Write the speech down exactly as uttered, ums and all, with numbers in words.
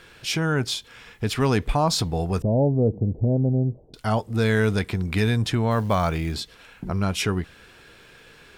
Sure, it's it's really possible with all the contaminants out there that can get into our bodies. I'm not sure we